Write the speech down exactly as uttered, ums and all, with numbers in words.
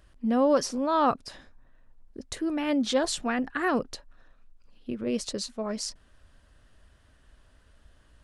No, it's locked. The two men just went out. He raised his voice.